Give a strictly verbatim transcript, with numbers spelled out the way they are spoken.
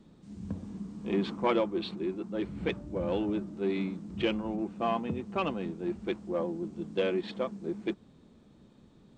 is quite obviously that they fit well with the general farming economy. They fit well with the dairy stock, they fit